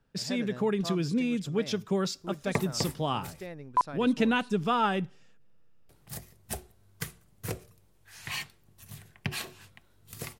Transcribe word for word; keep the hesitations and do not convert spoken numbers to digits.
received according to his needs, which of course affected supply. One cannot divide